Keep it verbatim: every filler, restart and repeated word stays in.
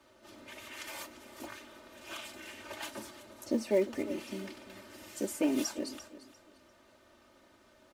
Just very pretty. It's the same as just